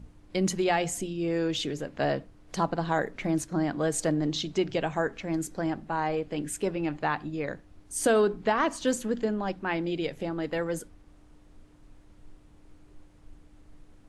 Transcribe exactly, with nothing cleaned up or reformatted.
into the I C U. She was at the top of the heart transplant list, and then she did get a heart transplant by Thanksgiving of that year. So that's just within like my immediate family. There was